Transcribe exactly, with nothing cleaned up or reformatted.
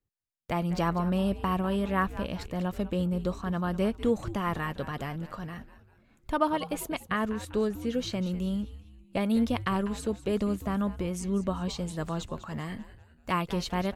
در این جوامع برای رفع اختلاف بین دو خانواده دختر رد و بدل میکنن. تا به حال اسم عروس دزدی رو شنیدین؟ یعنی اینکه عروس رو بدزدن و به زور باهاش ازدواج بکنن. در کشور